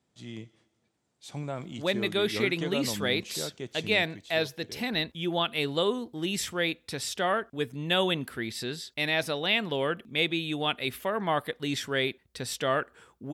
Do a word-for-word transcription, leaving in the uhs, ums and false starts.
When negotiating lease rates, again, as the tenant, you want a low lease rate to start with no increases. And as a landlord, maybe you want a fair market lease rate to start